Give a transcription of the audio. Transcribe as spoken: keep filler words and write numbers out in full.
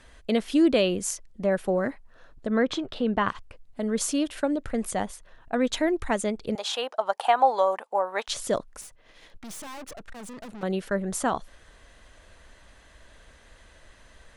In a few days, therefore, the merchant came back and received from the princess a return present in the shape of a camel load or rich silks, besides a present of money for himself.